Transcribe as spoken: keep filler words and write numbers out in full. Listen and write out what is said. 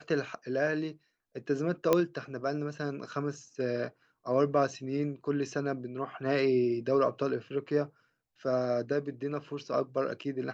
الح الأهلي، أنت زي ما أنت قُلت إحنا بقى لنا مثلًا خمس أو أربع سنين كل سنة بنروح نهائي دوري أبطال إفريقيا، فده بيدّينا فرصة أكبر أكيد إن